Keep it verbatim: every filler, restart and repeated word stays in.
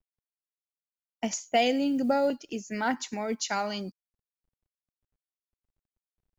A sailing boat is much more challenging.